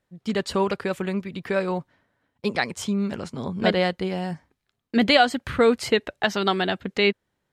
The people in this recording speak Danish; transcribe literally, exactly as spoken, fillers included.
de der tog, der kører fra Lyngby, de kører jo en gang i timen eller sådan noget, når men, det er, det er... Men det er også et pro-tip, altså når man er på date.